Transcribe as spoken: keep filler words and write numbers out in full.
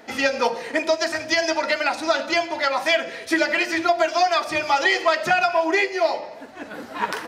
diciendo. Entonces entiende por qué me la suda el tiempo que va a hacer, si la crisis no perdona o si el Madrid va a echar a Mourinho.